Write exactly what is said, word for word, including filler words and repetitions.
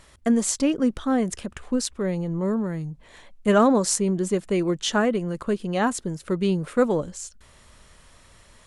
and the stately pines kept whispering and murmuring. It almost seemed as if they were chiding the quaking aspens for being frivolous.